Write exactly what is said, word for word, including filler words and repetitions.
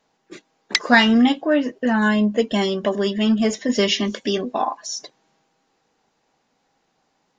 Kramnik resigned the game believing his position to be lost.